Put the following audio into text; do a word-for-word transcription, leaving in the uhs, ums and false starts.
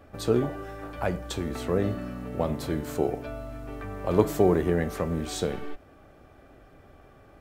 two eight two three one two four. I look forward to hearing from you soon.